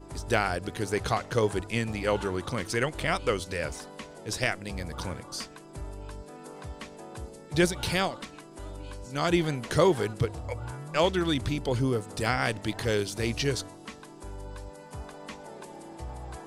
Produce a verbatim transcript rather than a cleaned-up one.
died because they caught COVID in the elderly clinics. They don't count those deaths as happening in the clinics. It doesn't count, not even COVID, but elderly people who have died because they just